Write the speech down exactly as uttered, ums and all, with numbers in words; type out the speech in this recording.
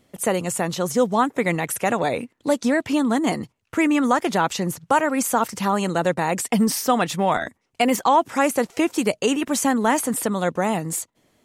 Setting essentials you'll want for your next getaway, like European linen, premium luggage options, buttery soft Italian leather bags, and so much more. And is all priced at fifty to eighty percent less than similar brands.